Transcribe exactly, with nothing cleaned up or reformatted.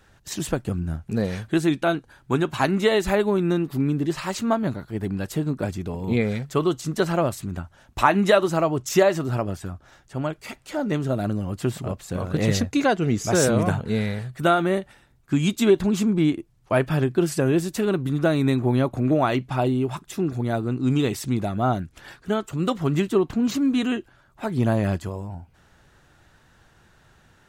쓸 수밖에 없나. 네. 그래서 일단 먼저 반지하에 살고 있는 국민들이 사십만 명 가까이 됩니다. 최근까지도. 예. 저도 진짜 살아봤습니다. 반지하도 살아보고 지하에서도 살아봤어요. 정말 쾌쾌한 냄새가 나는 건 어쩔 수가 없어요. 어, 그렇죠. 예. 습기가 좀 있어요. 맞습니다. 예. 그다음에 그 윗집에 통신비 와이파이를 끌었잖아요. 그래서 최근에 민주당이 낸 공약 공공 와이파이 확충 공약은 의미가 있습니다만 그러나 좀 더 본질적으로 통신비를 확 인하해야죠.